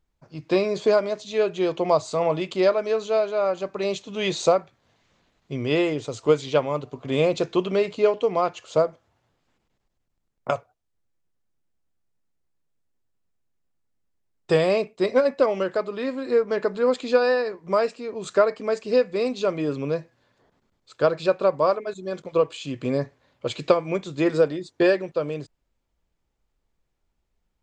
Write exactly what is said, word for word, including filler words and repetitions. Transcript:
E tem ferramentas de, de automação ali que ela mesmo já, já, já preenche tudo isso, sabe? E-mail, essas coisas que já manda pro cliente, é tudo meio que automático, sabe? Ah, tem, tem. Ah, então, o Mercado Livre, eh, o Mercado Livre eu acho que já é mais que os caras que mais que revende já mesmo, né? Os caras que já trabalham mais ou menos com dropshipping, né? Acho que tá, muitos deles ali eles pegam também.